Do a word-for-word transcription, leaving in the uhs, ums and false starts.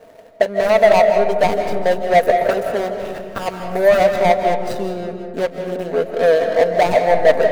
But now that I've really gotten to know you as a person, I'm more attracted to your beauty within, and that will never